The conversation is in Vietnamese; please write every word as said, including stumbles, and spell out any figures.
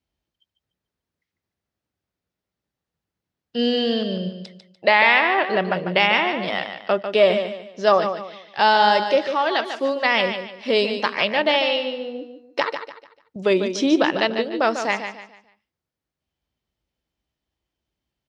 Ừm, đá, làm bằng đá nha. Ô kê, rồi, ờ, cây khối lập phương này hiện tại nó đang cách vị trí bạn đang đứng bao xa?